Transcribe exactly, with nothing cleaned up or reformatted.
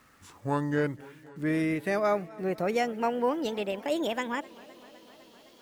Hoan nghênh. Vì theo ông, người thổ dân mong muốn những địa điểm có ý nghĩa văn hóa